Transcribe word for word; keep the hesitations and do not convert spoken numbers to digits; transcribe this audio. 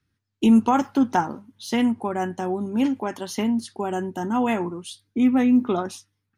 Import total: cent quaranta-un mil quatre-cents quaranta-nou euros, I V A inclòs.